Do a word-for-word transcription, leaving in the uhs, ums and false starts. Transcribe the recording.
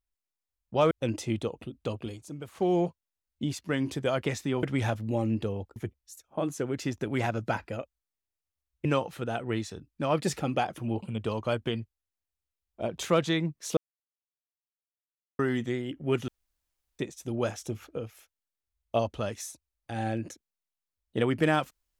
Why would and two dog, dog leads? And before you spring to the, I guess the, we have one dog answer, which is that we have a backup. Not for that reason. No, I've just come back from walking the dog. I've been uh, trudging through the woodland that's to the west of, of our place. And, you know, we've been out